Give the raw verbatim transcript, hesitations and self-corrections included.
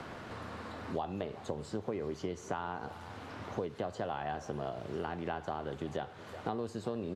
完美，总是会有一些沙会掉下来啊，什么拉里拉扎的，就这样。那如果是说你